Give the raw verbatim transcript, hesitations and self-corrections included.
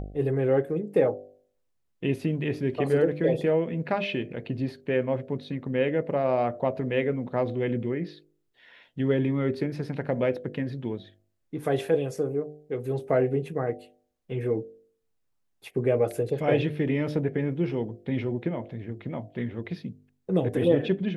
Ele é melhor que o Intel. Esse, esse daqui Nossa, é melhor do que o Intel em cachê. Aqui diz que é nove ponto cinco mega para quatro mega no caso do L dois. E o L um é oitocentos e sessenta kbytes para quinhentos e doze. E faz diferença, viu? Eu vi uns par de benchmark em jogo. Tipo, ganha bastante. Faz diferença dependendo do jogo. Tem jogo que não, tem jogo que não, tem jogo que sim. Não, Depende tem, do tipo de jogo.